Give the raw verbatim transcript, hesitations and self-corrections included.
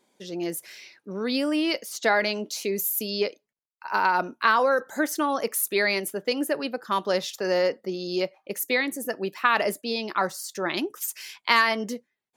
is really starting to see um, our personal experience, the things that we've accomplished, the the experiences that we've had as being our strengths, and